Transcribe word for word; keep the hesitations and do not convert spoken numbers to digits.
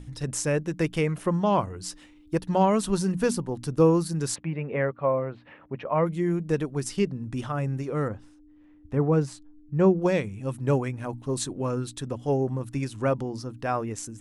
had said that they came from Mars, yet Mars was invisible to those in the speeding air cars, which argued that it was hidden behind the Earth. There was no way of knowing how close it was to the home of these rebels of Dalius'